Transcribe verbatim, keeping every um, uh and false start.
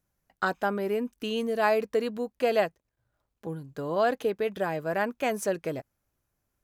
आतांमेरेन तीन रायड तरी बूक केल्यात, पूण दर खेपे ड्रायव्हरान कॅन्सल केल्यात.